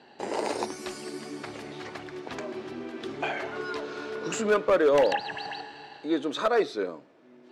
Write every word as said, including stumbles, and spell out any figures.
국수 면발이요. 이게 좀 살아있어요.